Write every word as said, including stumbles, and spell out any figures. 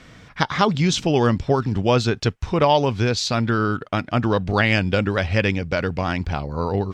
H- how useful or important was it to put all of this under uh, under a brand, under a heading of Better Buying Power, or